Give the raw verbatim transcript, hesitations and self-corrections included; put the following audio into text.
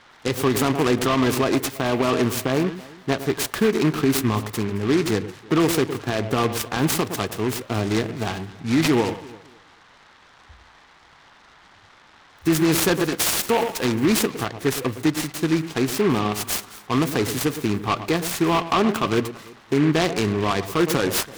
If, for example, a drama is likely to fare well in Spain, Netflix could increase marketing in the region, but also prepare dubs and subtitles earlier than usual. Disney has said that it stopped a recent practice of digitally placing masks on the faces of theme park guests who are uncovered in their in-ride photos.